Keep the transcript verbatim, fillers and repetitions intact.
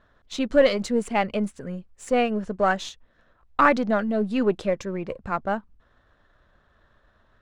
She put it into his hand instantly, saying with a blush, "I did not know you would care to read it, papa."